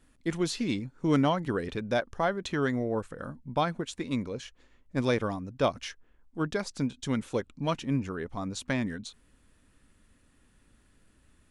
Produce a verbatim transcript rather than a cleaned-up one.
It was he who inaugurated that privateering warfare by which the English, and later on the Dutch, were destined to inflict much injury upon the Spaniards.